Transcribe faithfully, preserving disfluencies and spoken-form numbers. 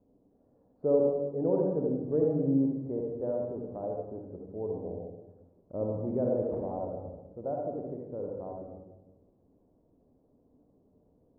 So in order to bring these kits down to a price that's affordable, um, we got to make a lot of them. So that's what the Kickstarter project